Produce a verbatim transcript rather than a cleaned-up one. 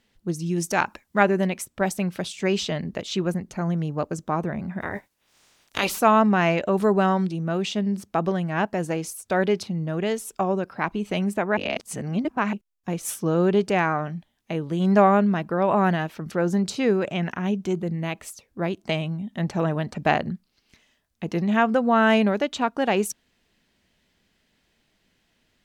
was used up, rather than expressing frustration that she wasn't telling me what was bothering her. I saw my overwhelmed emotions bubbling up as I started to notice all the crappy things that were happening. I slowed it down. I leaned on my girl Anna from Frozen two, and I did the next right thing until I went to bed. I didn't have the wine or the chocolate ice